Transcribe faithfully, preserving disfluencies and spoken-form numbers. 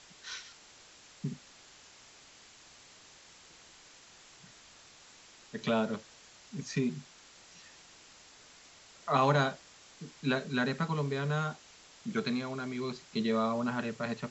Claro, sí. Ahora, la, la arepa colombiana, yo tenía un amigo que llevaba unas arepas hechas